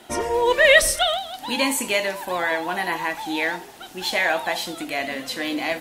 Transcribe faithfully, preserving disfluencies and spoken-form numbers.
We dance together for one and a half year. We share our passion together, train every